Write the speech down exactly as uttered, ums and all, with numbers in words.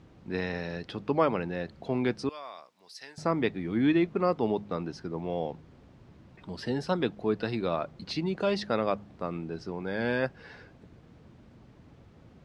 で、ちょっと前までね、今月はもうせんさんびゃく余裕でいくなと思ったんですけども、もうせんさんびゃく超えた日がいち、にかいしかなかったんですよね。